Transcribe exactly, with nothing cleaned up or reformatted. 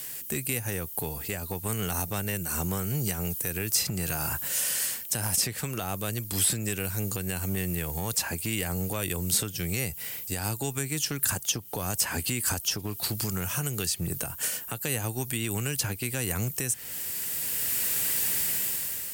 뜨게 하였고 야곱은 라반의 남은 양떼를 치니라. 자, 지금 라반이 무슨 일을 한 거냐 하면요, 자기 양과 염소 중에 야곱에게 줄 가축과 자기 가축을 구분을 하는 것입니다. 아까 야곱이 오늘 자기가 양떼